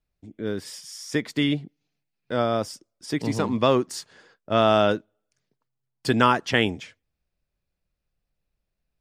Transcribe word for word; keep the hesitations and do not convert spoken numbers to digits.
uh, sixty, uh, sixty mm-hmm. something votes uh, to not change.